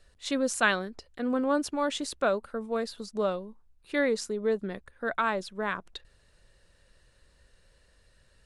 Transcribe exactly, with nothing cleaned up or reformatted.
She was silent, and when once more she spoke, her voice was low, curiously rhythmic, her eyes rapt.